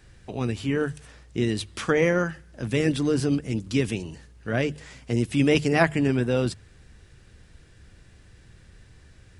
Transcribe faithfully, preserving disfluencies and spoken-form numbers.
I want to hear is prayer, evangelism, and giving, right? And if you make an acronym of those,